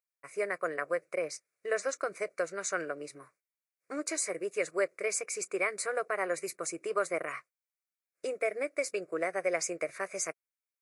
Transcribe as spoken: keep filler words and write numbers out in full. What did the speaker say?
relaciona con la web tres, los dos conceptos no son lo mismo. Muchos servicios web tres existirán solo para los dispositivos de R A. Internet desvinculada de las interfaces